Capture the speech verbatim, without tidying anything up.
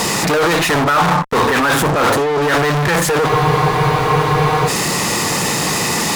Claudia Sheinbaum, porque no es su partido, obviamente, cero